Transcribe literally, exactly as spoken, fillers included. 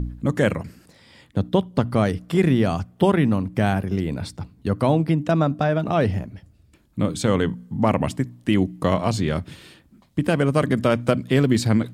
No kerro. No totta kai kirjaa Torinon kääriliinasta, joka onkin tämän päivän aiheemme. No se oli varmasti tiukkaa asiaa. Pitää vielä tarkentaa, että Elvishän